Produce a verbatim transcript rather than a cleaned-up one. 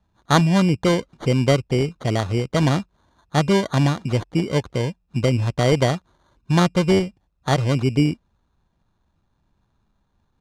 ᱟᱢᱦᱚᱸ ᱱᱤᱛᱚᱜ ᱪᱮᱢᱵᱟᱨ ᱛᱮ ᱪᱟᱞᱟᱜ ᱦᱩᱭᱩᱜ ᱛᱟᱢᱟ᱾ ᱟᱫᱚ ᱟᱢᱟᱜ ᱡᱟᱹᱥᱛᱤ ᱚᱠᱛᱚ ᱵᱟᱹᱧ ᱦᱟᱛᱟᱣ ᱮᱫᱟ, ᱢᱟ ᱛᱚᱵᱮ ᱟᱨᱦᱚᱸ ᱡᱩᱫᱤ